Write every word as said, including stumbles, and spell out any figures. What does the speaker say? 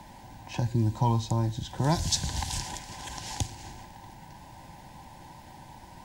Checking the collar size is correct.